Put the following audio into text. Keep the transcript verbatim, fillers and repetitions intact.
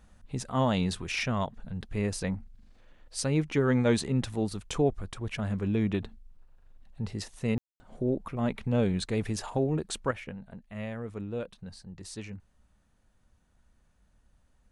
His eyes were sharp and piercing, save during those intervals of torpor to which I have alluded, and his thin, hawk-like nose gave his whole expression an air of alertness and decision.